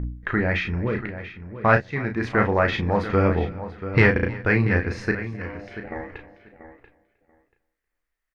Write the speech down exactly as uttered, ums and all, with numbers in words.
Creation Week. I assume that this revelation was verbal. He had been there to see.